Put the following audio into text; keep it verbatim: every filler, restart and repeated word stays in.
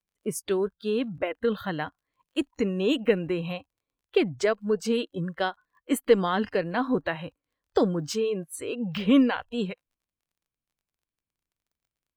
Store کے بیت الخلاء اتنے گندے ہیں کہ جب مجھے ان کا استعمال کرنا ہوتا ہے تو مجھے ان سے گھن آتی ہے۔